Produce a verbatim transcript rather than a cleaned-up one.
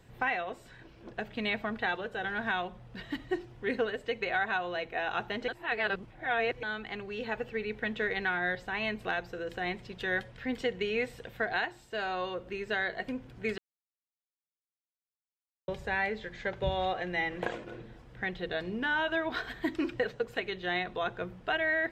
files of cuneiform tablets. I don't know how realistic they are, how like uh, authentic. I got a um, and we have a three D printer in our science lab, so the science teacher printed these for us. So these are, I think these are full sized or triple, and then printed another one that looks like a giant block of butter.